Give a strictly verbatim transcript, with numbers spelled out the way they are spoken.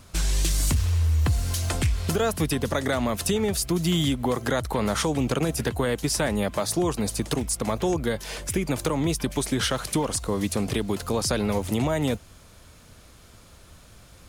Здравствуйте, это программа «В теме», в студии Егор Градко. Нашел в интернете такое описание. По сложности труд стоматолога стоит на втором месте после шахтерского, ведь он требует колоссального внимания,